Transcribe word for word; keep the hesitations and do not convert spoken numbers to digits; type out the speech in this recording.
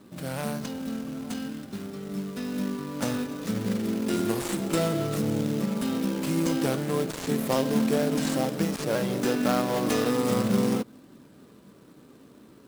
God, e nosso plano, que outra noite você falou, quero saber se ainda tá rolando.